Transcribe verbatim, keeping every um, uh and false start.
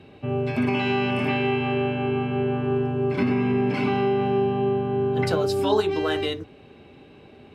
until it's fully blended.